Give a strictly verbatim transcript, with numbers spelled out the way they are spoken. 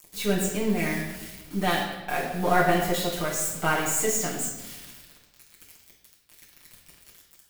constituents in there that are beneficial to our body's systems.